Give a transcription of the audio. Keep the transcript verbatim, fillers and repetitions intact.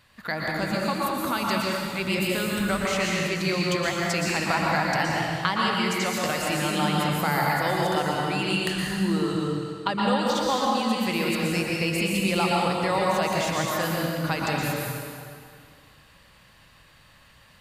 background, because you come from kind of maybe a film production, video directing kind of background, and any of your stuff that I've seen online so far has always got a really cool, I'm loath to call them music videos because they, they seem to be a lot more, they're almost like a short film kind of